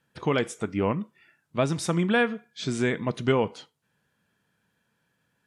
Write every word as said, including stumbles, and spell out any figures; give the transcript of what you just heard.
את כל האצטדיון, ואז הם שמים לב שזה מטבעות.